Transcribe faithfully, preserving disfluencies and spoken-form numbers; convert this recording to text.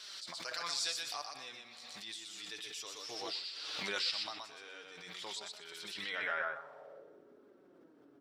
Da kann man sich sehr viel abnehmen, wie, wie der Typ so euphorisch und wieder charmant äh, den, den Close-Up, finde ich mega geil.